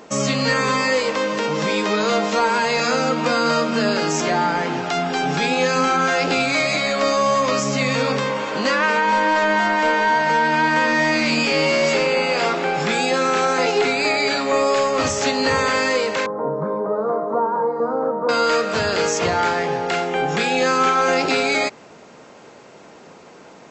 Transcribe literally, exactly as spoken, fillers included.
Tonight we will fly above the sky. We are heroes tonight. Yeah, we are heroes tonight. We will fly above the sky.